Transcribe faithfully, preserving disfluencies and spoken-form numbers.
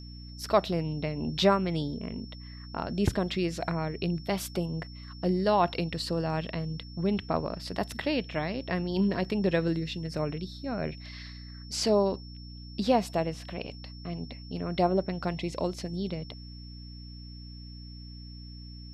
Scotland and Germany and uh, these countries are investing a lot into solar and wind power. So that's great, right? I mean, I think the revolution is already here. So yes, that is great. And, you know, developing countries also need it.